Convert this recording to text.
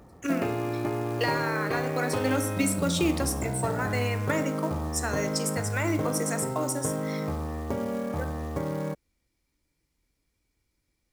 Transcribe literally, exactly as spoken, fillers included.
La, la decoración de los bizcochitos en forma de médico, o sea, de chistes médicos y esas cosas.